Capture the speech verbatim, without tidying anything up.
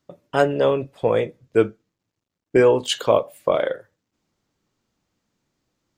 Unknown point, the bilge caught fire.